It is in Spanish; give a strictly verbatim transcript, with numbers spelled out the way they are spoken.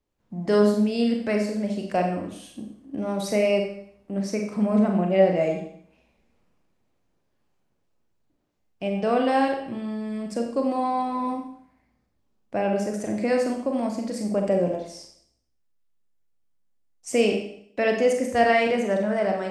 Dos mil pesos mexicanos. No sé, no sé cómo es la moneda de ahí. En dólar, mm, son como, para los extranjeros son como ciento cincuenta dólares. Sí, pero tienes que estar ahí desde las nueve de la mañana.